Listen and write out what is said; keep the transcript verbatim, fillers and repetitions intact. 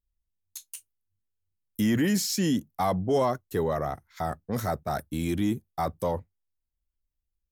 iri isii abụọ kewara ha nhata iri atọ.